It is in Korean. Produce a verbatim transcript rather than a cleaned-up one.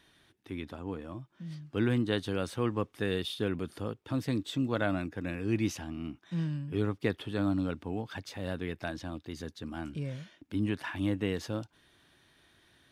되기도 하고요. 음. 물론 이제 제가 서울법대 시절부터 평생 친구라는 그런 의리상 음. 외롭게 투쟁하는 걸 보고 같이 해야 되겠다는 생각도 있었지만 예. 민주당에 대해서